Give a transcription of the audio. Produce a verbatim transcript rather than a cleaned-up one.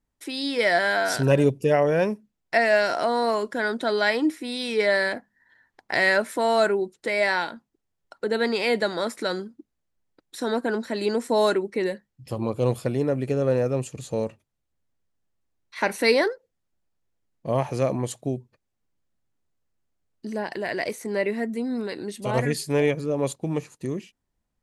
في اه السيناريو بتاعه يعني. اه آه، كانوا مطلعين فيه آه آه فار وبتاع، وده بني آدم أصلا، بس هما كانوا مخلينه فار وكده. طب ما كانوا مخليين قبل كده بني ادم صرصار. حرفيا. اه، حذاء مثقوب. لا لا لا، السيناريوهات دي م- مش تعرفي بعرف. السيناريو حذاء مثقوب؟ ما شفتيهوش؟